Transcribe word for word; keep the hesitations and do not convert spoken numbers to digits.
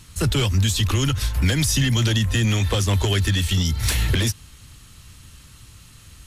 sept heures du cyclone, même si les modalités n'ont pas encore été définies. Les